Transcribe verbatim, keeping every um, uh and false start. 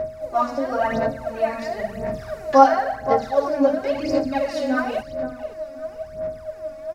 lost the alignment in the accident. But this wasn't the biggest effect tsunami.